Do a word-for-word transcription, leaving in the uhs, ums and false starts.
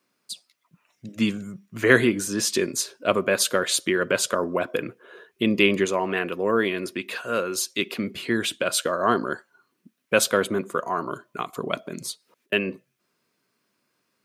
the very existence of a Beskar spear, a Beskar weapon, endangers all Mandalorians because it can pierce Beskar armor. Beskar is meant for armor, not for weapons. And